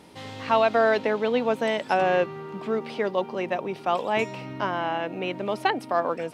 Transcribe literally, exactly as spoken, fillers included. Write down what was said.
However, there really wasn't a group here locally that we felt like uh, made the most sense for our organization.